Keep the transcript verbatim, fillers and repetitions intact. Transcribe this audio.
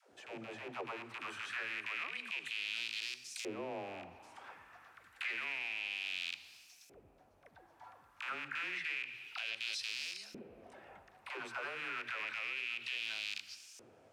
Siamo presenti a un gruppo sociale e economico che no, che no, non incluye a la clase media, que los salarios de los trabajadores no tengan